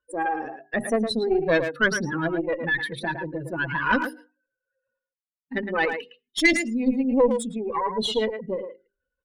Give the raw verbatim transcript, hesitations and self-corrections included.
uh, essentially the personality that Max Verstappen does not have. And, like, just using him to do all the shit that